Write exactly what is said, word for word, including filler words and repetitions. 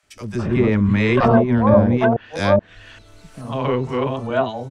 of this game, mate. Uh, oh, well.